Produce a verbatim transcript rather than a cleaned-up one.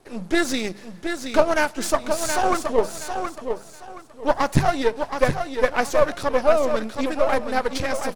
busy, busy, going after something going so, after important, so important, so important. Well, I'll tell you, well, I'll that, tell you that I started coming home, and even though I didn't have a chance to